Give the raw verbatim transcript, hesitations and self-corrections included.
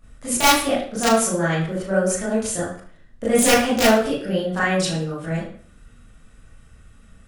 This basket was also lined with rose-colored silk, but the silk had delicate green vines running over it.